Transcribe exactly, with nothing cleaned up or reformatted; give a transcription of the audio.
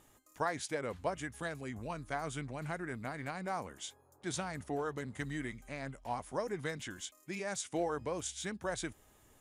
Priced at a budget-friendly one thousand one hundred ninety-nine dollars. Designed for urban commuting and off-road adventures, the S four boasts impressive